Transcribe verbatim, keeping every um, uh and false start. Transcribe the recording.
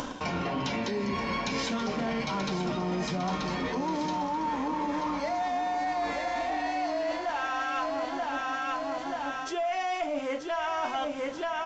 Ooh, yeah.